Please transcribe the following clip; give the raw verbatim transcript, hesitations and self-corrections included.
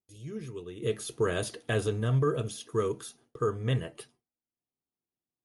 It is usually expressed as a number of strokes per minute.